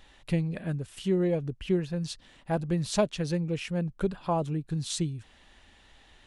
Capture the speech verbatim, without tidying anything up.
king, and the fury of the Puritans had been such as Englishmen could hardly conceive.